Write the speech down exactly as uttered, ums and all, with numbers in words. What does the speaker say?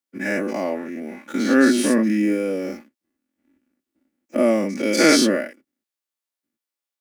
Never um, heard from the uh, um, the Tesseract.